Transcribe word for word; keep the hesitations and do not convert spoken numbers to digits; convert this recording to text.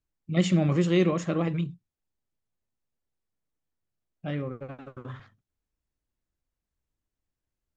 ماشي، ما هو مفيش غيره، اشهر واحد مين؟ ايوه.